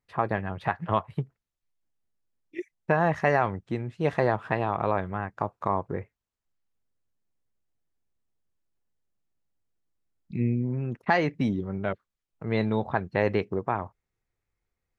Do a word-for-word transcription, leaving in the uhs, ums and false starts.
ชอบยำยำฉาน้อยใช่ขยำกินพี่ขยำขยำอร่อยมากกรอบๆเลยอืมใช่สิมันแบบเมนูขวัญใจเด็กหรือเปล่า